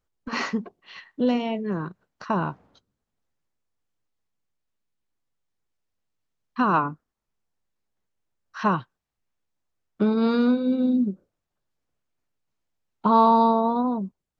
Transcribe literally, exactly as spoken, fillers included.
แรงอ่ะค่ะค่ะค่ะอืมอ๋อ